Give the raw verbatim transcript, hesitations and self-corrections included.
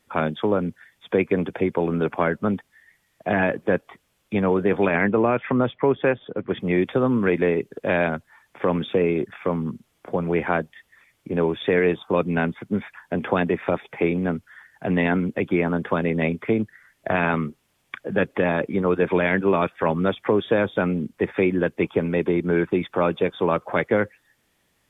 council and speaking to people in the department, uh, that, you know, they've learned a lot from this process. It was new to them, really, uh, from, say, from when we had, you know, serious flooding incidents in twenty fifteen and, and then again in twenty nineteen, um, that, uh, you know, they've learned a lot from this process and they feel that they can maybe move these projects a lot quicker